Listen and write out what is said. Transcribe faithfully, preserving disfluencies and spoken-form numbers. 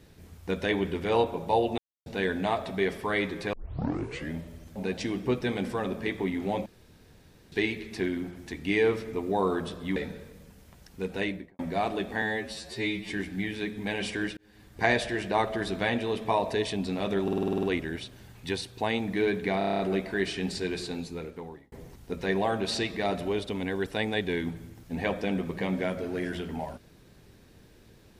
that they would develop a boldness, that they are not to be afraid to tell you, that you would put them in front of the people you want to speak to, to give the words you, that they become godly parents, teachers, music ministers, pastors, doctors, evangelists, politicians, and other leaders, just plain good, godly Christian citizens that adore you. That they learn to seek God's wisdom in everything they do and help them to become godly leaders of tomorrow.